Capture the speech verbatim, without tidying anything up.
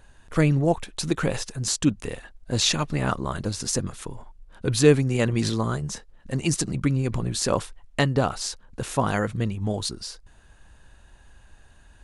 Crane walked to the crest and stood there, as sharply outlined as the semaphore, observing the enemy's lines and instantly bringing upon himself and us the fire of many Mausers.